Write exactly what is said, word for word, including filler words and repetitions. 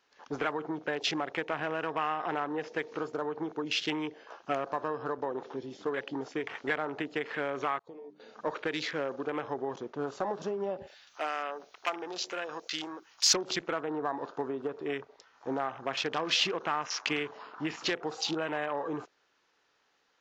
zdravotní péči Markéta Hellerová a náměstek pro zdravotní pojištění Pavel Hroboň, kteří jsou jakýmisi garanty těch zákonů, o kterých budeme hovořit. Samozřejmě pan ministr a jeho tým jsou připraveni vám odpovědět i na vaše další otázky, jistě posílené o informace